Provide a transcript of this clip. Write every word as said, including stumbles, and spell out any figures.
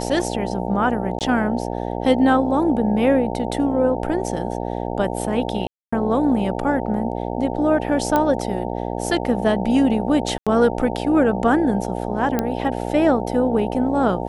sisters of moderate charms, had now long been married to two royal princes, but Psyche, in her lonely apartment, deplored her solitude, sick of that beauty which, while it procured abundance of flattery, had failed to awaken love.